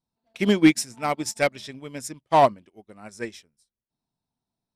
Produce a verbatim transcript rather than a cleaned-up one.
Kimi Weeks is now establishing women's empowerment organizations.